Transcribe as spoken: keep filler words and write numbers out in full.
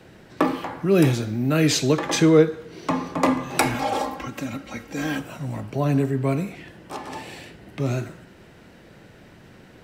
Really has a nice look to it. Put that up like that. I don't want to blind everybody, but